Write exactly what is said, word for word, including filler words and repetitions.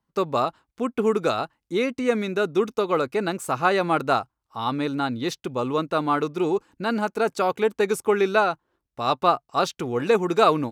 ಮತ್ತೊಬ್ಬ ಪುಟ್ಟ್ ಹುಡ್ಗ ಎ.ಟಿ.ಎಂ.ಇಂದ ದುಡ್ಡ್ ತಗೊಳಕ್ಕೆ ನಂಗ್ ಸಹಾಯ ಮಾಡ್ದ, ಆಮೇಲ್ ನಾನ್ ಎಷ್ಟ್ ಬಲ್ವಂತ ಮಾಡುದ್ರೂ ನನ್ಹತ್ರ ಚಾಕ್ಲೇಟ್ ತೆಗುಸ್ಕೊಳ್ಲಿಲ್ಲ. ಪಾಪ ಅಷ್ಟ್ ಒಳ್ಳೆ ಹುಡ್ಗ ಅವ್ನು.